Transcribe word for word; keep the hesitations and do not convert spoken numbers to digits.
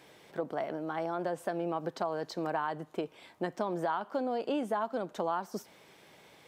problemima. I onda sam im obećala da ćemo raditi na tom zakonu i zakon o pčelarstvu.